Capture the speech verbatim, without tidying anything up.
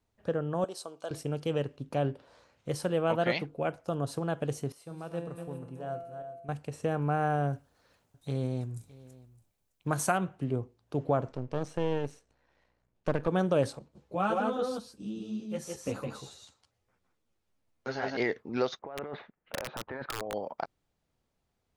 pero no horizontal, sino que vertical. Eso le va a Ok. dar a tu cuarto, no sé, una percepción más de profundidad, más que sea más, eh, más amplio tu cuarto. Entonces, te recomiendo eso. Cuadros y espejos. O sea, eh, los cuadros, o sea, tienes como